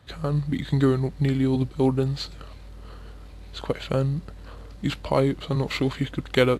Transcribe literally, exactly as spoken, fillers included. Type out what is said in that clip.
can, but you can go in nearly all the buildings. It's quite fun. These pipes, I'm not sure if you could get up